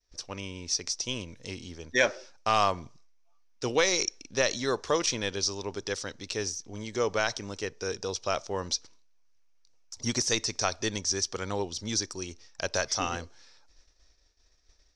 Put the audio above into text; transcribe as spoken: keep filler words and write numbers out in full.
twenty sixteen even. Yeah. Um, the way that you're approaching it is a little bit different, because when you go back and look at the, those platforms, you could say TikTok didn't exist, but I know it was Musical.ly at that time.